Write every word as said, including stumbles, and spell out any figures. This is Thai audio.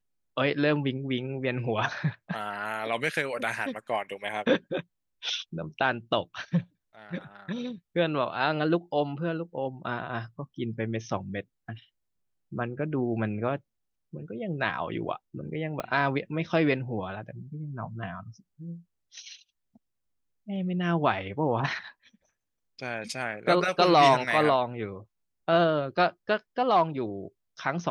เอ้ยเริ่มวิงวิงเวียนหัว อ่าเราไม่เคยอดอาหารมาก่อนถูกไหมครับ น้ำตาลตก อ่า เพื่อนบอกอ่ะงั้นลูกอมเพื่อนลูกอมอ่าอ่ะก็กินไปเม็ดสองเม็ดอ่ะมันก็ดูมันก็มันก็ยังหนาวอยู่อ่ะมันก็ยังแบบอ่าเวียไม่ค่อยเวียนหัวแล้วแต่มันก็ยังหนาวหนาวรู้สึกเอ้ยไม่น่าไหวปะวะ ใช่ใช่แล้ก็วแล้วคุณพีก็ลองก็ทางไหนครับลองอยู่เออก็ก็ก็ลองอยู่ครั้งส